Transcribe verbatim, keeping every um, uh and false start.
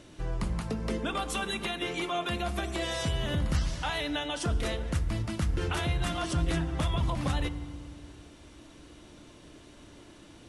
Me back so the Kenny Iba bega feke. I ain't nanga shoke. I ain't nanga shoke. Mama ko party.